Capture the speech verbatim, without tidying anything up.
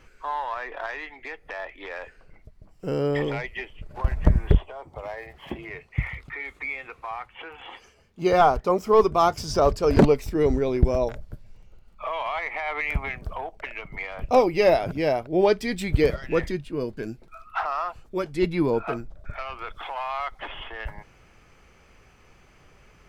Oh, I, I didn't get that yet. Uh, I just went through the stuff, but I didn't see it. Could it be in the boxes? Yeah, don't throw the boxes out till you look through them really well. Oh, I haven't even opened them yet. Oh, yeah, yeah. Well, what did you get? What did you open? Huh? What did you open? Uh, uh, the clocks and